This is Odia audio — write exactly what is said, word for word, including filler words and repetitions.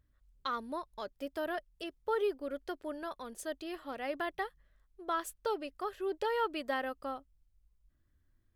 ଆମ ଅତୀତର ଏପରି ଗୁରୁତ୍ୱପୂର୍ଣ୍ଣ ଅଂଶଟିଏ ହରାଇବାଟା ବାସ୍ତବିକ ହୃଦୟ ବିଦାରକ।